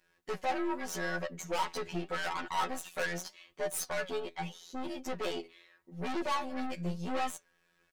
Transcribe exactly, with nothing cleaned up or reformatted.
The Federal Reserve dropped a paper on August first that's sparking a heated debate, revaluing the U S